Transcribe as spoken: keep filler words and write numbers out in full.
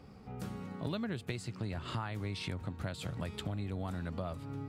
A limiter is basically a high ratio compressor, like twenty to one and above.